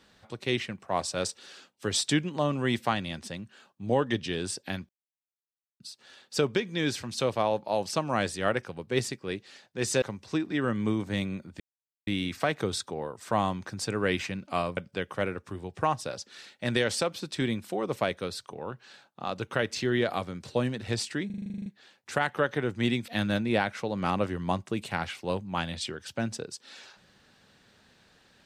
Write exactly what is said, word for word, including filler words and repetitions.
application process for student loan refinancing, mortgages, and so big news from SoFi. I'll, I'll summarize the article, but basically they said completely removing the, the FICO score from consideration of their credit approval process. And they are substituting for the FICO score uh, the criteria of employment history, track record of meeting, and then the actual amount of your monthly cash flow minus your expenses.